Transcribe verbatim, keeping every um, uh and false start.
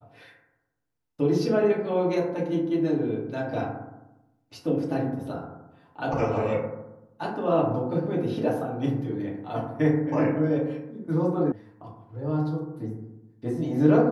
取締役をやった経験のある、なんか、人二人とさ、あと俺、はいはあとは僕含めて平さんにんっていうね、あのね、いはい。これ、そうそうね、あ、これはちょっとい別に居づらく